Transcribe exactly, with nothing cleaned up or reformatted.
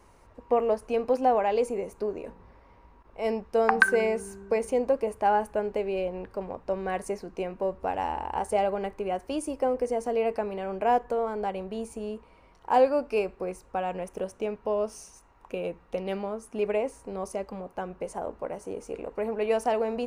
por los tiempos laborales y de estudio. Entonces, pues siento que está bastante bien como tomarse su tiempo para hacer alguna actividad física, aunque sea salir a caminar un rato, andar en bici, algo que pues para nuestros tiempos que tenemos libres no sea como tan pesado, por así decirlo. Por ejemplo, yo salgo en bici